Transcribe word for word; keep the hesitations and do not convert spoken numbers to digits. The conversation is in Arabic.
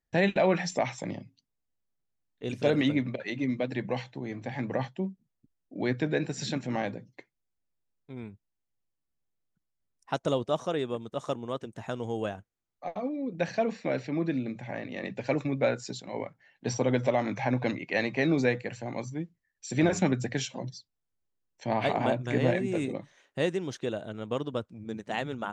تاني الاول حصه احسن يعني. ايه الفرق الطالب يجي طيب؟ من ب- يجي من بدري براحته ويمتحن براحته، وتبدا انت السيشن في ميعادك. امم. حتى لو اتاخر يبقى متاخر من وقت امتحانه هو يعني. او تدخله في في مود الامتحان، يعني تدخله في مود بقى السيشن. هو لسه الراجل طالع من امتحانه، كان يعني كانه ذاكر، فاهم قصدي؟ بس في ناس ايوه. ما بتذاكرش خالص، اي ما, ما فهتجيبها هي امتى دي. دلوقتي؟ هي دي المشكله. انا برضو بت... بنتعامل مع